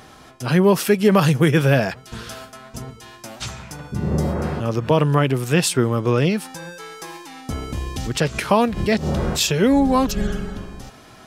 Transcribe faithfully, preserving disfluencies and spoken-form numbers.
I will figure my way there. Now the bottom right of this room, I believe. Which I can't get to. What?